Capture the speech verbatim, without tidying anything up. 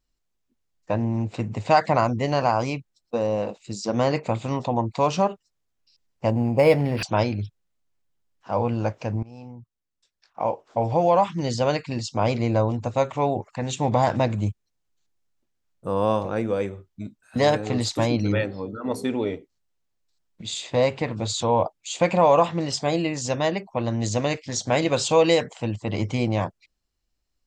كان في الدفاع كان عندنا لعيب آه، في الزمالك في ألفين وتمنتاشر، كان جاي من الإسماعيلي. هقول لك كان مين. أو, أو هو راح من الزمالك للإسماعيلي، لو أنت فاكره كان اسمه بهاء مجدي. اه ايوه ايوه. لعب في انا ما شفتوش من الإسماعيلي. زمان، هو ده مصيره ايه؟ مش فاكر، بس هو مش فاكر هو راح من الإسماعيلي للزمالك ولا من الزمالك للإسماعيلي، بس هو لعب في الفرقتين يعني.